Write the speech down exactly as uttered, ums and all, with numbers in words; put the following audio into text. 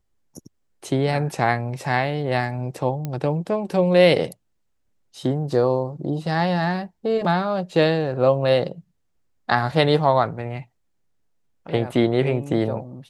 เทียนช่างใช้ยังทงทงทงทงเล่ชินโจอีใช้นะที่เมาเจอลงเล่อ่าแค่นี้พอก่อนเป็นไงเพลงจีนนี้เพลงจีน